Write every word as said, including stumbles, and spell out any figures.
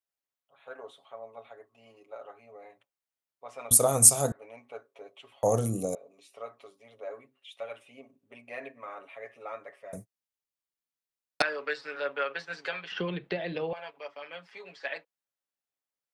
حلو سبحان الله الحاجات دي لأ رهيبة يعني. مثلًا بصراحة أنصحك بإن أنت ت تشوف حوار ال الاستيراد والتصدير ده أوي، تشتغل فيه بالجانب مع الحاجات اللي عندك فعلًا. أيوه business ده بيبقى business جنب الشغل بتاعي اللي هو أنا بابقى فهمان فيه ومساعد